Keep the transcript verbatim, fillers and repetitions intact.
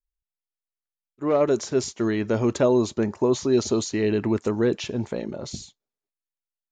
Throughout its history, the hotel has been closely associated with the rich and famous.